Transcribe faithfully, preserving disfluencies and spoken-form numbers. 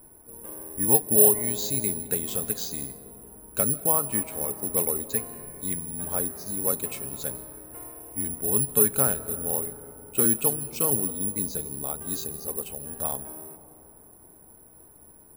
如果過於思念地上的事，僅關注財富嘅累積，而唔係智慧嘅傳承，原本對家人嘅愛，最終將會演變成難以承受嘅重擔。